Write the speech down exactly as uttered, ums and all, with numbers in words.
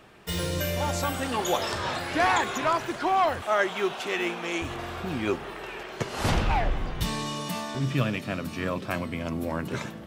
Something or what? Dad, get off the court! Are you kidding me? You. We feel any kind of jail time would be unwarranted.